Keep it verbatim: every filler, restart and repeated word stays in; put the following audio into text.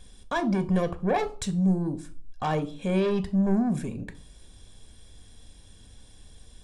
I did not want to move. I hate moving.